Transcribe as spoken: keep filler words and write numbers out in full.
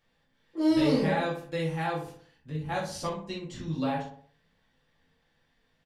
They Mm. have they have they have something to latch